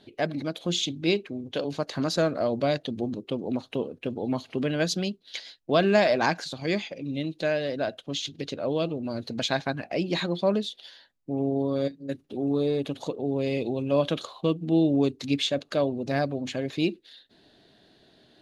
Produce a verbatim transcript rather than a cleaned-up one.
قبل ما تخش البيت وتبقوا فاتحة مثلا، أو بقى تبقوا تبقوا مخطوب تبقوا مخطوبين رسمي، ولا العكس صحيح إن أنت لأ تخش البيت الأول وما تبقاش عارف عنها أي حاجة خالص، و... وتدخل و... واللي هو تخطبه وتجيب شبكة وذهب ومش عارف ايه،